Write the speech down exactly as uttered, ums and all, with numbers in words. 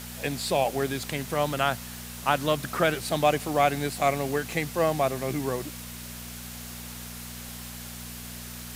and saw where this came from, and I, I'd love to credit somebody for writing this. I don't know where it came from. I don't know who wrote it.